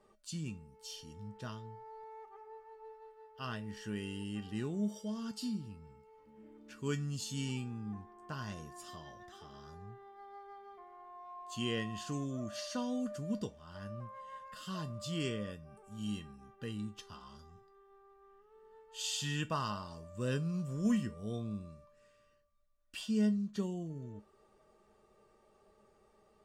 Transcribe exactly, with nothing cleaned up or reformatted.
敬琴章。暗水流花径，春兴带草堂。简书烧竹短，看剑饮杯长。诗罢文武咏，扁舟